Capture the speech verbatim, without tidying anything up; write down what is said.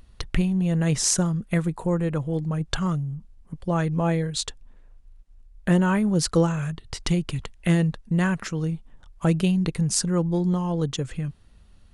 "To pay me a nice sum every quarter to hold my tongue," replied Myers. "And I was glad to take it, and, naturally, I gained a considerable knowledge of him."